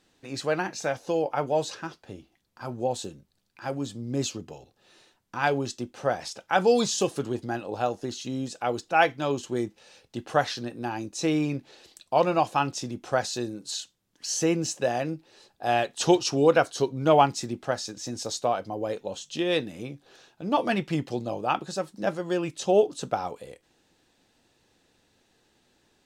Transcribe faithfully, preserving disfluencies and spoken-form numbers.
is when actually I thought I was happy. I wasn't. I was miserable. I was depressed. I've always suffered with mental health issues. I was diagnosed with depression at nineteen, on and off antidepressants since then. Uh, touch wood, I've took no antidepressants since I started my weight loss journey. And not many people know that because I've never really talked about it.